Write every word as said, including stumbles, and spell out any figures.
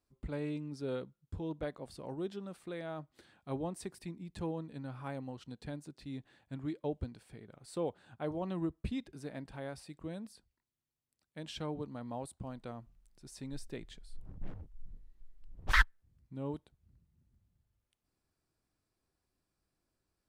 playing the pullback of the original flare, a one sixteen E-tone in a higher motion intensity, and reopen the fader. So I want to repeat the entire sequence and show with my mouse pointer the single stages. Note,